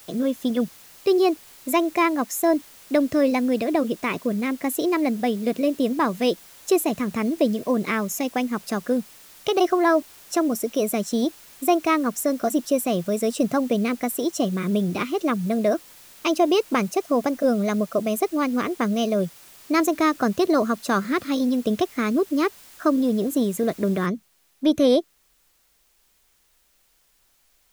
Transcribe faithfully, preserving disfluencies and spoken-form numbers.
nuôi Phi Nhung. Tuy nhiên, danh ca Ngọc Sơn, đồng thời là người đỡ đầu hiện tại của nam ca sĩ năm lần bảy lượt lên tiếng bảo vệ, chia sẻ thẳng thắn về những ồn ào xoay quanh học trò cưng. Cách đây không lâu, trong một sự kiện giải trí, danh ca Ngọc Sơn có dịp chia sẻ với giới truyền thông về nam ca sĩ trẻ mà mình đã hết lòng nâng đỡ. Anh cho biết bản chất Hồ Văn Cường là một cậu bé rất ngoan ngoãn và nghe lời. Nam danh ca còn tiết lộ học trò hát hay nhưng tính cách khá nhút nhát, không như những gì dư luận đồn đoán. Vì thế,